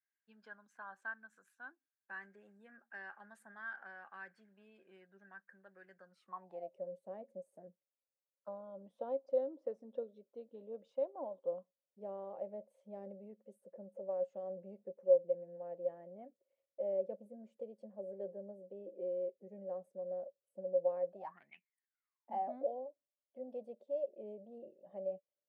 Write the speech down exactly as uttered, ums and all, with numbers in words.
İyiyim canım sağ ol. Sen nasılsın? Ben de iyiyim, eee, ama sana, eee, acil bir, eee, durum hakkında, böyle, danışmam gerekiyor. Müsait misin? A, müsaitim. Sesin çok ciddi geliyor. Bir şey mi oldu? Ya, evet, yani, büyük bir sıkıntı var şu an, büyük bir problemim var, yani. Eee, ya, bizim müşteri için hazırladığımız bir, eee, ürün lansmanı sunumu vardı ya, hani. Hı Eee, hı. o dün geceki, eee, bir, hani